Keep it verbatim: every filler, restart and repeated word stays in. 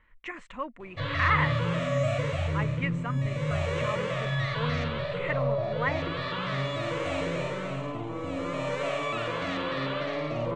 Just hope we had. I'd give something for a jolly good boiling kettle of lead.